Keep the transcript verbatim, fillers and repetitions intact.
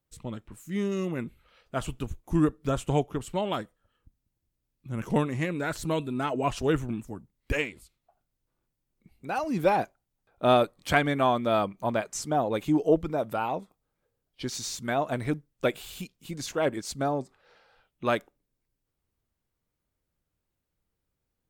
smell like perfume, and that's what the crib, that's the whole crib smelled like. And according to him, that smell did not wash away from him for days. Not only that, uh, chime in on um, on that smell. Like, he will open that valve just to smell, and he'll like he he described it, it smells like